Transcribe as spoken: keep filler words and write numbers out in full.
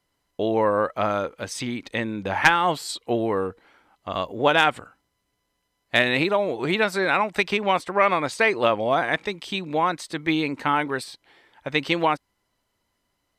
or uh, a seat in the House or uh, whatever. And he don't. He doesn't. I don't think he wants to run on a state level. I, I think he wants to be in Congress. I think he wants.